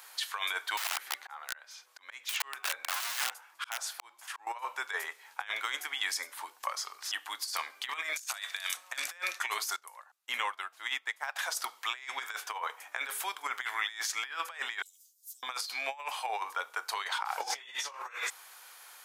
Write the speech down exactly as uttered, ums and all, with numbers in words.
from the two cameras. To make sure that Noria has food throughout the day, I am going to be using food puzzles. You put some kibble inside them and then close the door. In order to eat, the cat has to play with the toy, and the food will be released little by little from a small hole that the toy has. Okay, it's already